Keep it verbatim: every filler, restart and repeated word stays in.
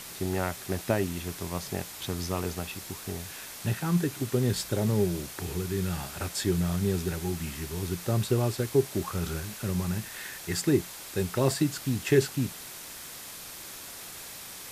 tím nějak netají, že to vlastně převzali z naší kuchyně. Nechám teď úplně stranou pohledy na racionální a zdravou výživu. Zeptám se vás jako kuchaře, Romane, jestli ten klasický český